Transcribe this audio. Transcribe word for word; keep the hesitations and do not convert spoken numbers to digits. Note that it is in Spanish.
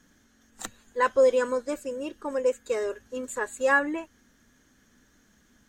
La podríamos definir como el esquiador insaciable,